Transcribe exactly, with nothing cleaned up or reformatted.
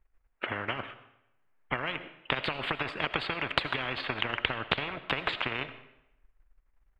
Fair enough. All right, that's all for this episode of Two Guys to the Dark Tower came. Thanks, Jay.